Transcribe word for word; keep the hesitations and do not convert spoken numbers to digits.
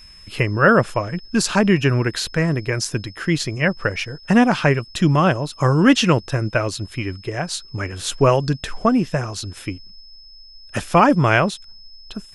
became rarefied, this hydrogen would expand against the decreasing air pressure, and at a height of two miles, our original ten thousand feet of gas might have swelled to twenty thousand feet. At five miles,